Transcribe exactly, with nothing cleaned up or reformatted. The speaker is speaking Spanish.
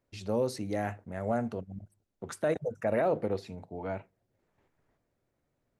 dos y ya, me aguanto nomás. Porque está ahí descargado, pero sin jugar.